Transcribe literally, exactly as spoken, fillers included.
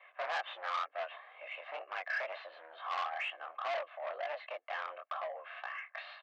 Perhaps not, but if you think my criticism's harsh and uncalled for, let us get down to cold facts.